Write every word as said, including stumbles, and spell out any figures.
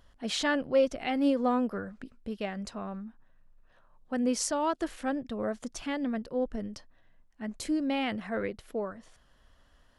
"I shan't wait any longer," be- began Tom, when they saw the front door of the tenement opened, and two men hurried forth.